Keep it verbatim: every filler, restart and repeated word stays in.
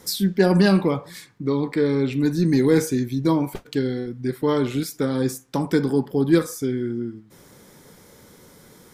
super bien, quoi. Donc, euh, je me dis, mais ouais, c'est évident, en fait, que des fois, juste à es- tenter de reproduire, c'est